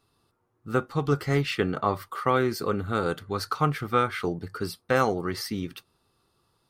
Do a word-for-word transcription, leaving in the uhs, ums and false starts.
The publication of "Cries Unheard" was controversial because Bell received